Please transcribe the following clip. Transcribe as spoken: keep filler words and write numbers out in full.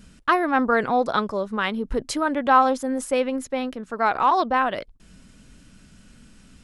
I remember an old uncle of mine who put two hundred dollars in the savings bank and forgot all about it.